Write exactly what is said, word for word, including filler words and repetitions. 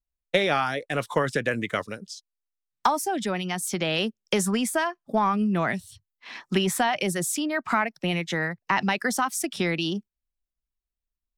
A I, and of course, identity governance. Also joining us today is Lisa Huang North. Lisa is a senior product manager at Microsoft Security